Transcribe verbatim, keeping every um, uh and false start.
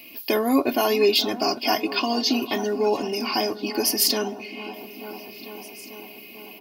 thorough evaluation of bobcat ecology and their role in the Ohio ecosystem,